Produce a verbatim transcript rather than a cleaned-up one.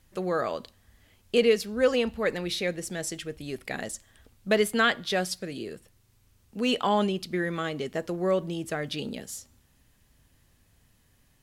the world. It is really important that we share this message with the youth, guys. But it's not just for the youth. We all need to be reminded that the world needs our genius.